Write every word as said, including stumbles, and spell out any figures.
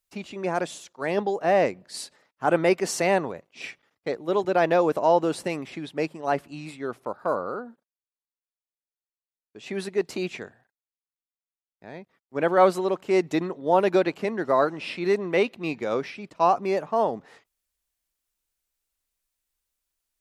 teaching me how to scramble eggs, how to make a sandwich. Okay, little did I know with all those things, she was making life easier for her. But she was a good teacher. Okay? Whenever I was a little kid, didn't want to go to kindergarten, she didn't make me go. She taught me at home.